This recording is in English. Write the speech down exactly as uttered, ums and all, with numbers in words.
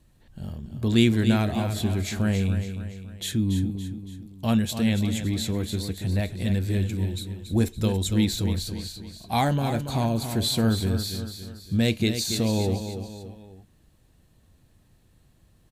Um, believe it or not, officers are trained to understand these resources, to connect individuals with those resources. Our amount of calls for service make it so